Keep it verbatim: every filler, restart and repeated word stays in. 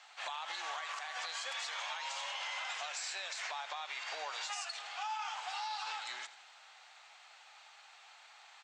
Bobby right back to Zipser. Nice assist by Bobby Portis.